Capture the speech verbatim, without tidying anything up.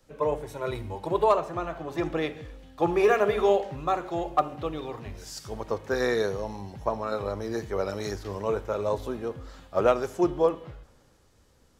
Profesionalismo. Como todas las semanas, como siempre, con mi gran amigo Marco Antonio Gornés. ¿Cómo está usted, don Juan Manuel Ramírez? Que para mí es un honor estar al lado suyo, hablar de fútbol.